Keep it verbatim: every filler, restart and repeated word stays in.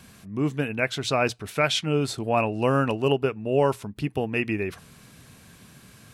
movement and exercise professionals who want to learn a little bit more from people maybe they've